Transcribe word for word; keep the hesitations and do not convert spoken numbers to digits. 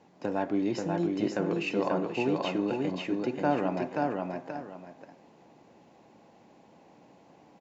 The library recently did a roadshow on Hoey Chew and Juthika Ramanathan.